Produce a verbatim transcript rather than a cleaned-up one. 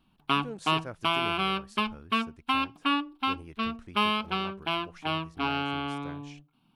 "You don't set after dinner here, I suppose," said the Count, when he had completed an elaborate washing of his mouth and moustache.